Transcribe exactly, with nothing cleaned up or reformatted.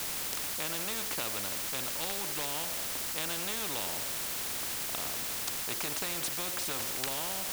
and a new covenant, an old law and a new law. Um, it contains books of law